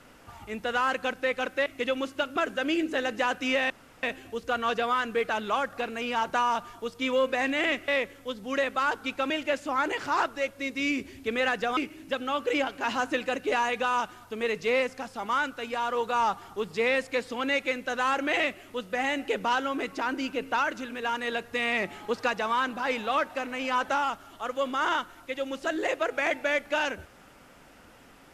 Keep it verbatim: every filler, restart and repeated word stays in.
इंतजार करते करते कि जो मुस्तकबर जमीन से लग जाती है, उसका नौजवान बेटा लौट कर नहीं आता, उसकी वो बहनें उस बूढ़े बाप की कमिल के सुहाने ख्वाब देखती थी कि मेरा जवान जब नौकरी हासिल करके आएगा तो मेरे जहेज का सामान तैयार होगा। उस जहेज के सोने के इंतजार में उस बहन के बालों में चांदी के तार झिलमिलाने लगते हैं। उसका जवान भाई लौट कर नहीं आता और वो माँ के जो मुसल्ले पर बैठ बैठ कर